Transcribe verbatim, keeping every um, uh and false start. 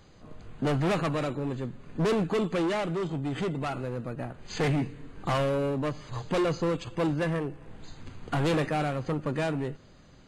नजर खबर को मुझे बिल्कुल तैयार दोस्त बीखित बार लगे पकार सही और बस खपल सोच खपल जहन अगे नकार असल पकार दे